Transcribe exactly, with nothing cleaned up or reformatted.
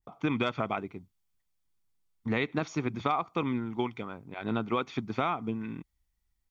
مدافع بعد كده، لقيت نفسي في الدفاع اكتر من الجون كمان. يعني انا دلوقتي في الدفاع بن